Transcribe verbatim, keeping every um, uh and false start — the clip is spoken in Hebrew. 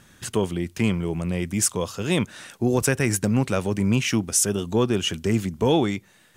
לכתוב לעתים לאומני דיסקו אחרים, הוא רוצה את ההזדמנות לעבוד עם מישהו בסדר גודל של דיוויד בואי,